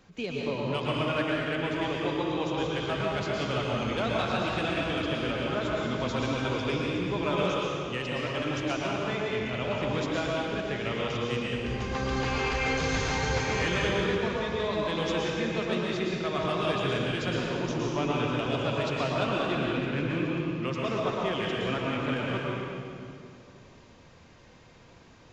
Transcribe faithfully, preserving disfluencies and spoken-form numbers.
Tiempo. No pasa nada que entremos poco a poco como se despejado casi toda la comunidad. Bajan ligeramente las temperaturas, no pasaremos de los veinticinco grados y a esta hora tenemos catorce en Zaragoza y Huesca, trece grados en Elche. El noventa y tres por ciento de los setecientos veintisiete trabajadores de la empresa de autobús urbano de Zaragoza respaldaron ayer en el referéndum los paros parciales que van a comenzar el próximo.